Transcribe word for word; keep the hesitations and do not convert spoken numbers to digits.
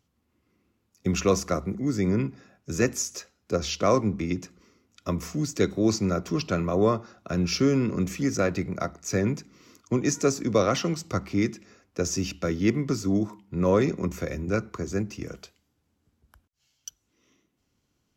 Im Schlossgarten Usingen setzt das Staudenbeet am Fuß der großen Natursteinmauer einen schönen und vielseitigen Akzent und ist das Überraschungspaket, das sich bei jedem Besuch neu und verändert präsentiert.